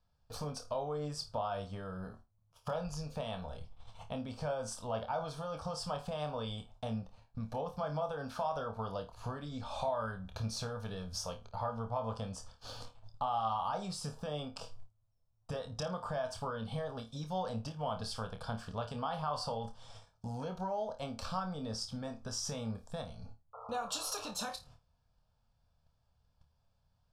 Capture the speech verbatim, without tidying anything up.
influenced always by your friends and family. And because, like, I was really close to my family, and both my mother and father were, like, pretty hard conservatives, like, hard Republicans, uh, I used to think that Democrats were inherently evil and did want to destroy the country. Like, in my household, liberal and communist meant the same thing. Now, just to context...